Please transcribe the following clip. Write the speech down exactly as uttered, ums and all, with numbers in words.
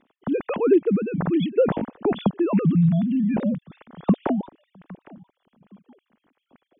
La parole est à Madame Brigitte Lacroix pour soutenir l'amendement numéro cinq cent vingt.